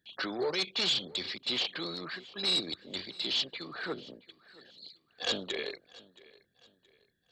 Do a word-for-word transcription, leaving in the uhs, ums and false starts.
true or it isn't. If it is true, you should believe it, and if it isn't, you shouldn't. And uh,